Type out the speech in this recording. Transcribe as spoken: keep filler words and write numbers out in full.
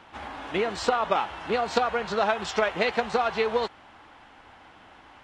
Niyonsaba. Niyonsaba into the home straight. Here comes R J Wilson.